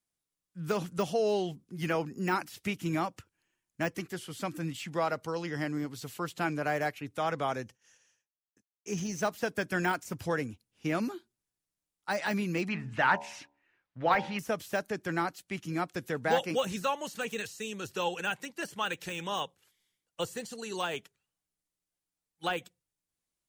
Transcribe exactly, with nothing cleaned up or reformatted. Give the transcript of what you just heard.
the the whole, you know, not speaking up, and I think this was something that you brought up earlier, Henry. It was the first time that I had actually thought about it. He's upset that they're not supporting him. I, I mean, maybe that's why he's upset that they're not speaking up, that they're backing. Well, well, he's almost making it seem as though, and I think this might have came up, essentially like, like